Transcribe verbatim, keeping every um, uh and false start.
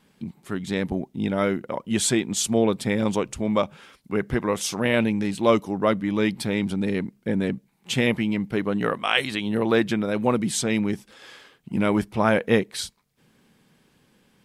for example, you know, you see it in smaller towns like Toowoomba, where people are surrounding these local rugby league teams and they're and they're championing people, and you're amazing and you're a legend, and they want to be seen with, you know, with player X.